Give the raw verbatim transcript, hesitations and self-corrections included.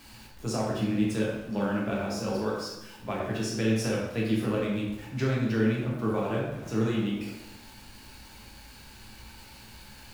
this opportunity to learn about how sales works by participating. So thank you for letting me join the journey of Bravado. It's a really unique